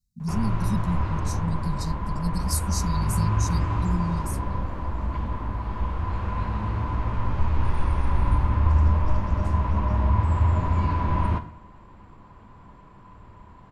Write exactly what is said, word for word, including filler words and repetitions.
Bizimle daha büyük bir uçuruma girecektir. Ne de X kuşağıyla Z kuşağı durulmaz.